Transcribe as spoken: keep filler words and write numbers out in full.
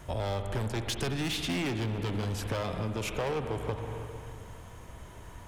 O piąta czterdzieści jedziemy do Gdańska do szkoły, bo